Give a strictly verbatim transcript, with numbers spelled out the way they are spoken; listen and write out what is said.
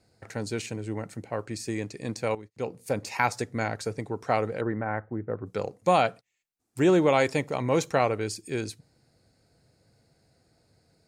transition as we went from PowerPC into Intel. We built fantastic Macs. I think we're proud of every Mac we've ever built. But really what I think I'm most proud of is, is